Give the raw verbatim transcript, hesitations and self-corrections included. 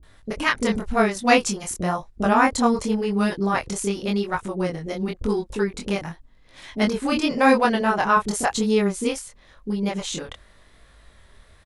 The captain proposed waiting a spell, but I told him we weren't like to see any rougher weather than we'd pulled through together, and if we didn't know one another after such a year as this, we never should.